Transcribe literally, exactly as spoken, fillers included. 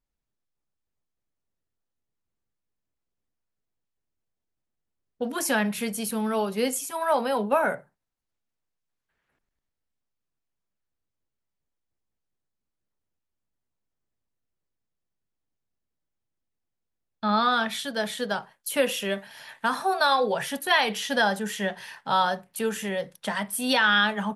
我不喜欢吃鸡胸肉，我觉得鸡胸肉没有味儿。啊，是的，是的，确实。然后呢，我是最爱吃的就是呃，就是炸鸡呀，然后